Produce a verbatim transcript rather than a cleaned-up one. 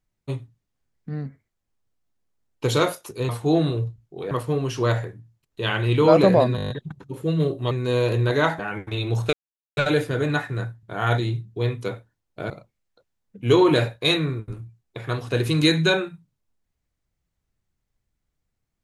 مم. اكتشفت إن مفهومه مفهومه مش واحد. يعني لا لولا ان طبعا. النجاح مفهومه ان النجاح يعني مختلف ما بيننا احنا علي وانت. لولا ان احنا مختلفين جدا،